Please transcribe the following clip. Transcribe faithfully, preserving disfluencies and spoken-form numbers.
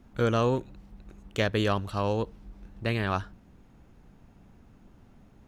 เออแล้วแกไปยอมเขาได้ไงวะ